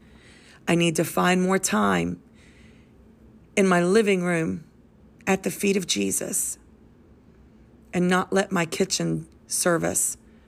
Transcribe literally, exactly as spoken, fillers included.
I need to find more time in my living room at the feet of Jesus and not let my kitchen service